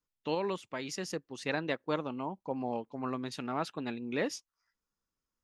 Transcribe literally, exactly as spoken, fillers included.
todos los países se pusieran de acuerdo, ¿no? Como, como lo mencionabas con el inglés,